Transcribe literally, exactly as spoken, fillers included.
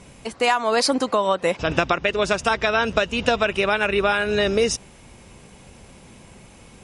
Te amo, beso en tu cogote. Santa Perpètua s'està quedant petita perquè van arribant més